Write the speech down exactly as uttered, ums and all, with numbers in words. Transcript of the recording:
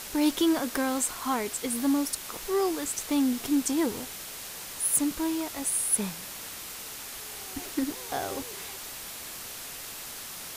Breaking a girl's heart is the most cruelest thing you can do. Simply a sin. Oh.